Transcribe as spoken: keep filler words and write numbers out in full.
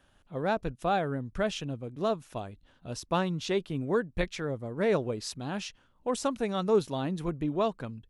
A rapid-fire impression of a glove fight, a spine-shaking word picture of a railway smash, or something on those lines would be welcomed,